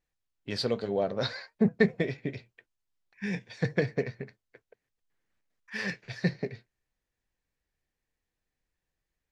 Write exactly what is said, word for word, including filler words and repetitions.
Y eso es lo que guarda.